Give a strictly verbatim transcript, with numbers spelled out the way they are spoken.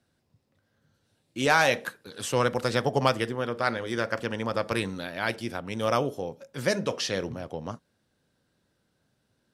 Η ΑΕΚ, στο ρεπορταζιακό κομμάτι, γιατί με ρωτάνε, είδα κάποια μηνύματα πριν, Άκη θα μείνει ο Ραούχο. Δεν το ξέρουμε ακόμα.